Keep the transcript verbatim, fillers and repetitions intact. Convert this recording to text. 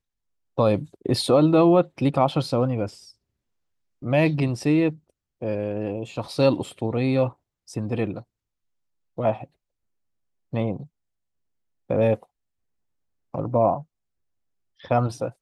طيب السؤال دوت ليك عشر ثواني بس. ما جنسية آه، الشخصية الأسطورية سندريلا؟ واحد، اتنين، تلاتة، أربعة، خمسة.